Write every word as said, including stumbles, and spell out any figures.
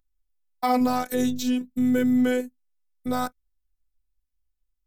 A na-eji mmemme na